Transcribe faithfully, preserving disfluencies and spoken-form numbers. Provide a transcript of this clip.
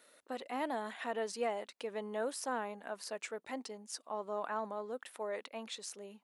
But Anna had as yet given no sign of such repentance, although Alma looked for it anxiously.